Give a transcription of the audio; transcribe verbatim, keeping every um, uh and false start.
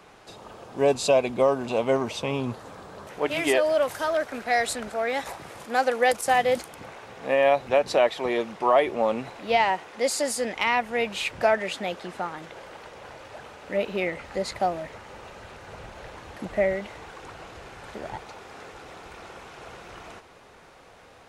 red-sided garters I've ever seen. What'd you get? Here's a little color comparison for you. Another red-sided. Yeah, that's actually a bright one. Yeah, this is an average garter snake you find. Right here, this color. Compared to that.